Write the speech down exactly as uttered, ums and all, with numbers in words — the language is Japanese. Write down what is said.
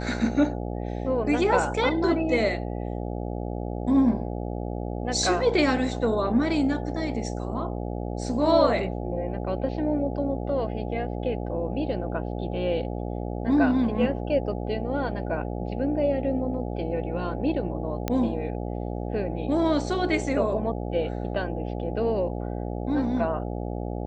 そう、フィギュアスケートって、うん、趣味でやる人はあんまりいなくないですか？すごい。そうですね。なんか私ももともとフィギュアスケートを見るのが好きで、なんかフィギュアスケートっていうのはなんか自分がやるものっていうよりは見るものっていう風にそうですよ思っていたんですけど、なんか